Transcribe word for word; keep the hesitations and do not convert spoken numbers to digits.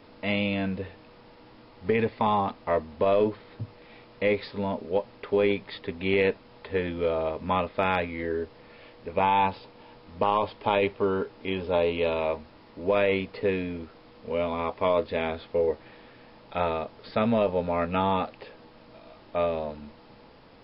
and Betafont are both excellent what tweaks to get to uh, modify your device. Boss Paper is a uh, way to, well, I apologize for, uh, some of them are not um,